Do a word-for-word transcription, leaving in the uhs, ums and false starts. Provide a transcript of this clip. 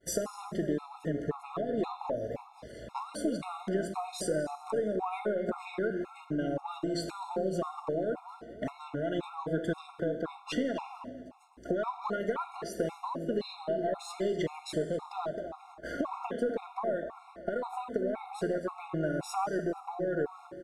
something to do with improved audio quality. This was just uh, putting a wire over here and uh, these holes on the board and running over to the appropriate channel. Well, when I got this thing, both of the uh, R C A jacks were hooked up. When I took it apart, I don't think the wires had ever been uh, soldered to the board or